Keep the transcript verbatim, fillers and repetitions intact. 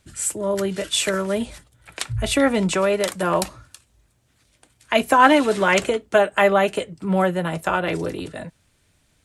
slowly but surely. I sure have enjoyed it though. I thought I would like it, but I like it more than I thought I would even.